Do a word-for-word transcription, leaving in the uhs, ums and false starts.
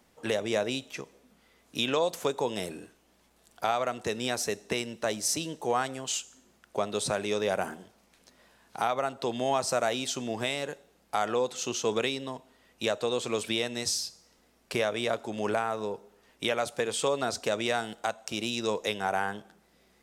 le había dicho, y Lot fue con él. Abram tenía setenta y cinco años cuando salió de Harán. Abram tomó a Sarai su mujer, a Lot su sobrino, y a todos los bienes que había acumulado, y a las personas que habían adquirido en Harán,